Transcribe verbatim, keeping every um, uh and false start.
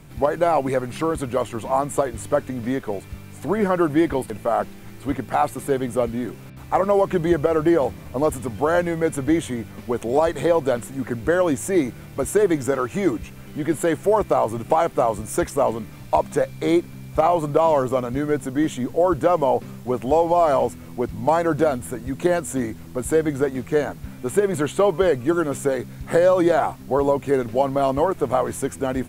Right now, we have insurance adjusters on site inspecting vehicles, three hundred vehicles in fact, so we can pass the savings on to you. I don't know what could be a better deal unless it's a brand new Mitsubishi with light hail dents that you can barely see, but savings that are huge. You can save four thousand dollars, five thousand dollars, six thousand dollars, up to eight thousand dollars on a new Mitsubishi or demo with low miles with minor dents that you can't see, but savings that you can. The savings are so big, you're gonna say, hell yeah. We're located one mile north of Highway six ninety-five.